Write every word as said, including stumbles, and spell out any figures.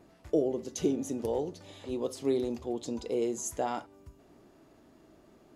all of the teams involved. What's really important is that